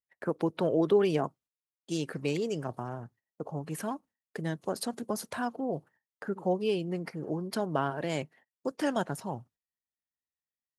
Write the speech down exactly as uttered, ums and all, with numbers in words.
그 보통 오도리역이 그 메인인가 봐. 그래서 거기서 그냥 버스 셔틀버스 타고 그 거기에 있는 그 온천 마을에 호텔마다 서.